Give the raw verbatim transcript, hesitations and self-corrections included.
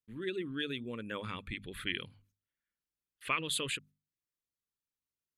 really, really want to know how people feel, follow social